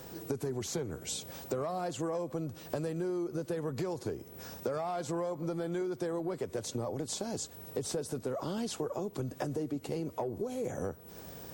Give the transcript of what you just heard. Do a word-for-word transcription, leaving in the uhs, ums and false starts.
that they were sinners. Their eyes were opened and they knew that they were guilty. Their eyes were opened and they knew that they were wicked. That's not what it says. It says that their eyes were opened and they became aware